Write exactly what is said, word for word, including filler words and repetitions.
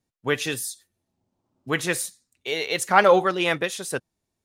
which is, which is, it, it's kind of overly ambitious.